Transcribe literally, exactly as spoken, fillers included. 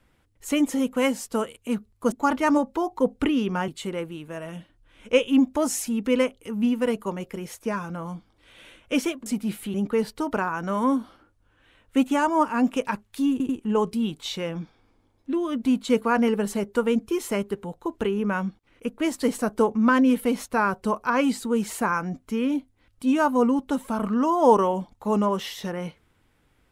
Senza di questo guardiamo poco prima il cielo vivere. È impossibile vivere come cristiano. E se si diffide in questo brano, vediamo anche a chi lo dice. Lui dice qua nel versetto ventisette, poco prima, e questo è stato manifestato ai suoi santi, Dio ha voluto far loro conoscere